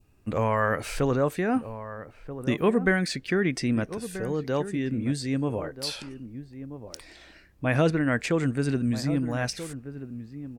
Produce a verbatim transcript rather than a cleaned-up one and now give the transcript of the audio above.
Are Philadelphia, are Philadelphia, the overbearing security team the at the Philadelphia Museum of Art. My husband and our children visited the museum last